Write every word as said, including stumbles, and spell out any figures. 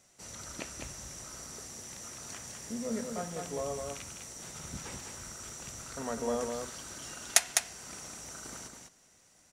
You go get find your glove. And my gloves.